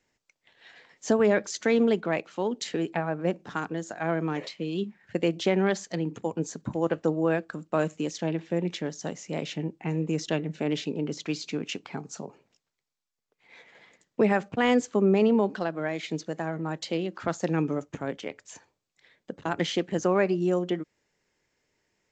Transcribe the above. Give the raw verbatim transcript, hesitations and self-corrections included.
So we are extremely grateful to our event partners, R M I T, for their generous and important support of the work of both the Australian Furniture Association and the Australian Furnishing Industry Stewardship Council. We have plans for many more collaborations with R M I T across a number of projects. The partnership has already yielded